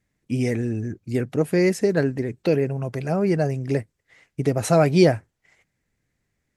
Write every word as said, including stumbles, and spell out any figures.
Y el, y el profe ese era el director, era uno pelado y era de inglés. Y te pasaba guía.